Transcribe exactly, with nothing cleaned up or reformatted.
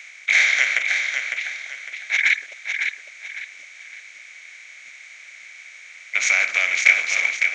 انا ساعات بعمل كده بصراحة.